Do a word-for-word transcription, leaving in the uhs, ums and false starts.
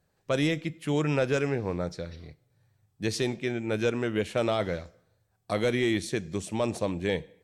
पर यह कि चोर नजर में होना चाहिए। जैसे इनकी नजर में व्यसन आ गया, अगर ये इसे दुश्मन समझें